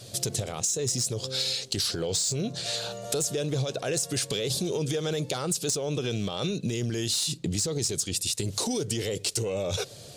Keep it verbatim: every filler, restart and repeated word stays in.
auf der Terrasse. Es ist noch geschlossen. Das werden wir heute alles besprechen und wir haben einen ganz besonderen Mann, nämlich, wie sage ich es jetzt richtig, den Kurdirektor.